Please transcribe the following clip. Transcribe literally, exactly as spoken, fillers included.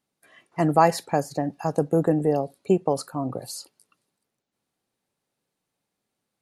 and Vice President of the Bougainville People's Congress.